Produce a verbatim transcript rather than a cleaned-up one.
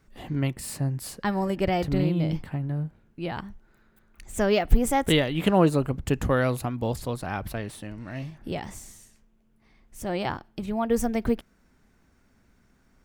It makes sense. I'm only good at doing me, it. Kind of. Yeah. So yeah, presets. But yeah, you can always look up tutorials on both those apps, I assume, right? Yes. So yeah, if you want to do something quick.